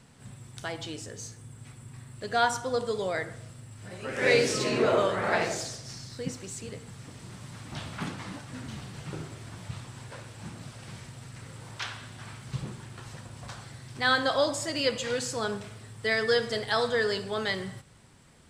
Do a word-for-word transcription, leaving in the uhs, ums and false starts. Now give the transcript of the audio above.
by Jesus. The Gospel of the Lord. Praise, Praise to you, O Christ. Please be seated. Now in the old city of Jerusalem, there lived an elderly woman